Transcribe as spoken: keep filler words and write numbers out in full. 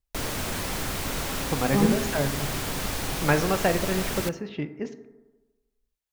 Tomara que dê certo. Mais uma série pra gente poder assistir. Esse-